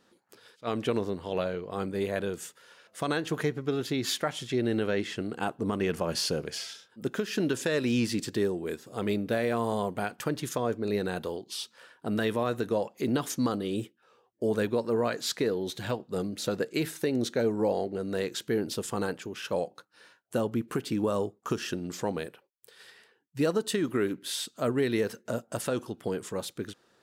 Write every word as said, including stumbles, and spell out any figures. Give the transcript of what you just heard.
I'm Jonathan Hollow. I'm the head of Financial Capability, Strategy and Innovation at the Money Advice Service. The cushioned are fairly easy to deal with. I mean, they are about twenty-five million adults, and they've either got enough money or they've got the right skills to help them so that if things go wrong and they experience a financial shock, they'll be pretty well cushioned from it. The other two groups are really at a, a focal point for us because